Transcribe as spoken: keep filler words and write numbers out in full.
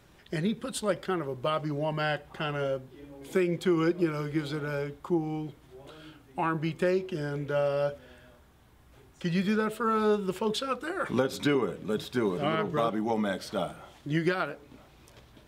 And he puts like kind of a Bobby Womack kind of thing to it, you know, gives it a cool R and B take. And uh, could you do that for uh, the folks out there? Let's do it. Let's do it. A little Bobby Womack style. You got it.